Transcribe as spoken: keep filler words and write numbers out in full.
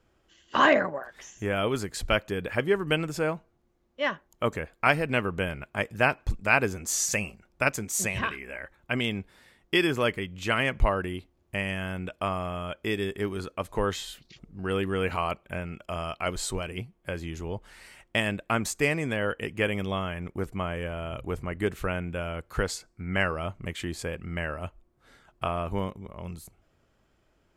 Fireworks. Yeah, it was expected. Have you ever been to the sale? Yeah. Okay. I had never been. I that that is insane. That's insanity yeah. there. I mean, it is like a giant party, and uh, it it was, of course, really, really hot, and uh, I was sweaty, as usual. And I'm standing there getting in line with my uh, with my good friend uh, Chris Mara. Make sure you say it Mara, uh, who owns